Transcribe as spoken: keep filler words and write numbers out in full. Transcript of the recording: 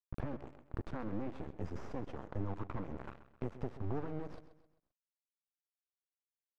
Apparently, determination is essential in overcoming them. If this willingness